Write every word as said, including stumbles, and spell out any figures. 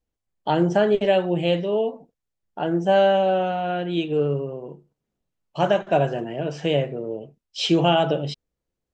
안산이라고 해도 안산이 그 바닷가잖아요. 서해 그 시화도